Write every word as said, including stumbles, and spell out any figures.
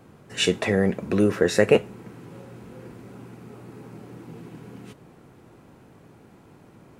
It should turn blue for a second.